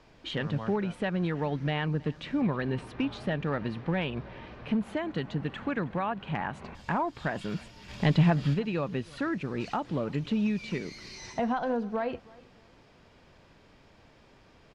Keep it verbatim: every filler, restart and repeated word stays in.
A forty-seven-year-old man with a tumor in the speech center of his brain consented to the Twitter broadcast, Our Presence, and to have the video of his surgery uploaded to YouTube. I felt like I was right